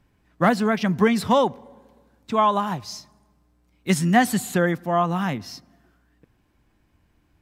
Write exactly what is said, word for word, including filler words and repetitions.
Resurrection brings hope to our lives. It's necessary for our lives.